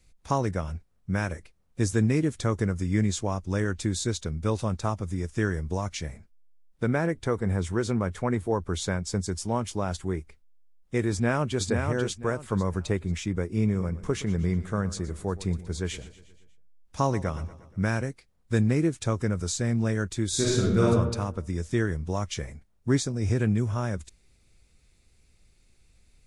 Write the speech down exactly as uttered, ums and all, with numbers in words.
Polygon, Matic, is the native token of the Uniswap Layer two system built on top of the Ethereum blockchain. The Matic token has risen by twenty-four percent since its launch last week. It is now just a hair's breadth from overtaking Shiba Inu and pushing the meme currency to fourteenth position. Polygon, Matic, the native token of the same Layer two system built on top of the Ethereum blockchain, recently hit a new high of